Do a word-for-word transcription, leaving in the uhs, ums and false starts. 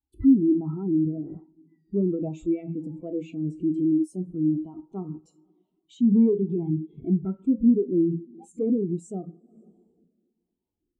Pruning behind her. Rainbow Dash reacted to Fluttershy's continued suffering without thought. She reared again and bucked repeatedly, steadying herself